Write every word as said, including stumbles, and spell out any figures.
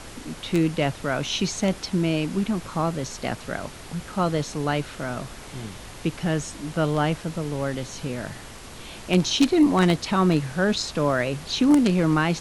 to death row, she said to me, we don't call this death row. We call this life row mm. because the life of the Lord is here. And she didn't want to tell me her story. She wanted to hear my